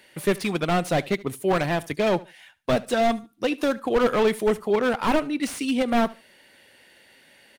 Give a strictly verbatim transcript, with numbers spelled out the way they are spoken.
fifteen with an onside kick with four and a half to go. But um, late third quarter, early fourth quarter, I don't need to see him out